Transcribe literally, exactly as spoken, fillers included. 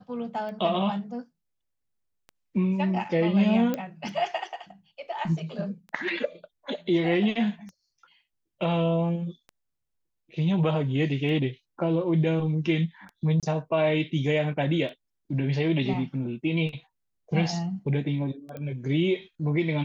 puluh tahun ke oh. depan tuh? Bisa nggak hmm, kayaknya... membayangkan? Itu asik loh. Iya kayaknya, um, kayaknya bahagia deh kayaknya deh. Kalau udah mungkin mencapai tiga yang tadi ya, udah misalnya udah ya. jadi peneliti nih, terus ya. udah tinggal di luar negeri, mungkin dengan